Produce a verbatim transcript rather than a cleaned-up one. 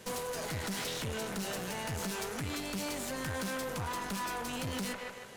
Sugar, there's a reason why we live.